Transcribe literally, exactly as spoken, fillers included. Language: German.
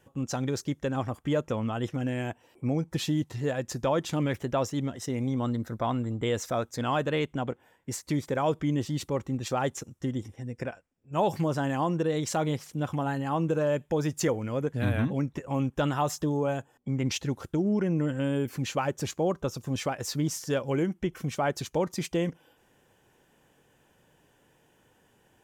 und sagen, es gibt dann auch noch Biathlon, weil ich meine, im Unterschied äh, zu Deutschland möchte das immer, ich sehe niemanden im Verband in D S V zu nahe treten, aber ist natürlich der alpine Skisport in der Schweiz natürlich eine, nochmals eine andere, ich sage jetzt nochmal eine andere Position, oder? Ja, ja. Und, und dann hast du äh, in den Strukturen äh, vom Schweizer Sport, also vom Schwe- Swiss Olympic, vom Schweizer Sportsystem,